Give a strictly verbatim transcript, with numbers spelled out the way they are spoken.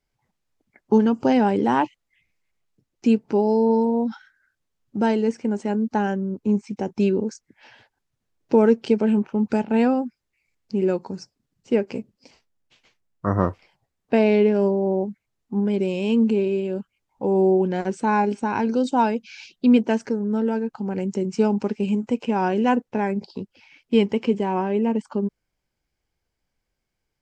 Uno puede bailar tipo bailes que no sean tan incitativos, porque, por ejemplo, un perreo, ni locos, ¿sí o qué? Ajá. Pero un merengue o o una salsa, algo suave, y mientras que uno no lo haga como a la intención, porque hay gente que va a bailar tranqui, y gente que ya va a bailar es con